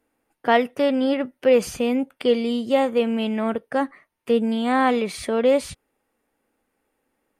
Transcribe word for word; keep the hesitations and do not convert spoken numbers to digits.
Cal tenir present que l'illa de Menorca tenia aleshores